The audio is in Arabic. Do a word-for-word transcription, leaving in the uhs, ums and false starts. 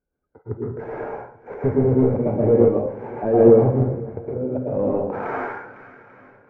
ايوه ايوه. آه.